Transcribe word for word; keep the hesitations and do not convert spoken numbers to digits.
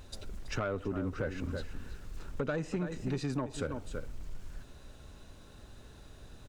childhood impressions. But I think this is not so.